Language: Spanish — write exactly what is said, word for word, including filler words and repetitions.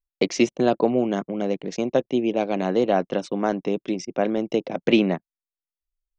Existe en la comuna una decreciente actividad ganadera trashumante, principalmente caprina.